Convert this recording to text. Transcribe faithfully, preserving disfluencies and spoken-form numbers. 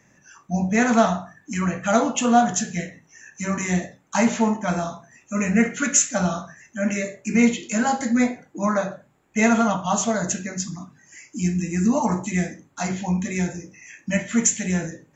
உன் பேரை தான் என்னுடைய கடவுச்சொல்லாக வச்சுருக்கேன். என்னுடைய ஐஃபோனுக்காக தான், என்னுடைய நெட்ஃப்ளிக்ஸ்க்காக தான், என்னுடைய இமேஜ் எல்லாத்துக்குமே உன்னோட பேரை தான் நான் பாஸ்வேர்டை வச்சுருக்கேன்னு சொன்னான். இந்த எதுவும் அவளுக்கு தெரியாது. ஐஃபோன் தெரியாது, நெட்ஃப்ளிக்ஸ் தெரியாது,